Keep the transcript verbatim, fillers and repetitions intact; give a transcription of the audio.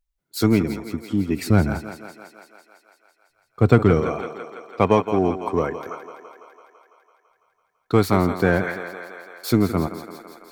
すぐにでも復帰できそうやな。片倉はタバコをくわえた。トヨさんってすぐさま